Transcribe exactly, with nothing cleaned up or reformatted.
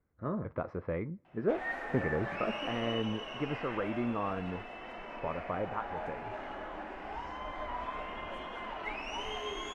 Oh, if that's a thing. Is it? I think it is. And give us a rating on Spotify, that's a thing.